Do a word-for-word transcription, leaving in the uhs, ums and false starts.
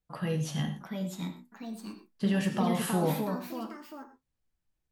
亏钱，亏钱，亏钱，这就是暴富。暴富。